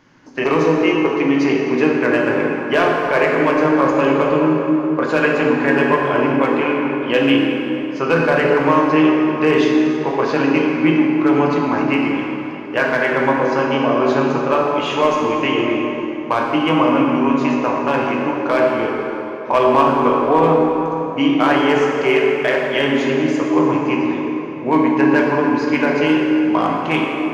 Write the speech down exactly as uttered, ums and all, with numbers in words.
स्टेरोसाठी प्रतिमेचे पूजन करण्यात आले। या कार्यक्रमाच्या प्रास्ताविकातून प्रशालेचे मुख्याध्यापक अनिल पाटील यांनी सदर कार्यक्रमाचे उद्देश व प्रशालेतील विविध उपक्रमाची माहिती दिली। या कार्यक्रमाप्रसंगी मार्गदर्शन सत्रात विश्वास मोहिते यांनी भारतीय मानक ब्युरोची स्थापना हेतू कार्य हॉलमार्क व B I S care app याविषयी सखोल माहिती दिली व विद्यार्थ्यांकडून बिस्किटाचे मानके